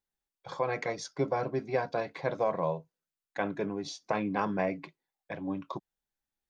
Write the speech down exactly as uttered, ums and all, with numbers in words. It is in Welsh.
Ychwanegais gyfarwyddiadau cerddorol, gan gynnwys dynameg er mwyn cwblhau